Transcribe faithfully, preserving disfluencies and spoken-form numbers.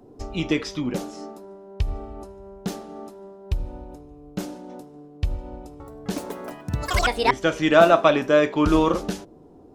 y texturas. Esta será la paleta de color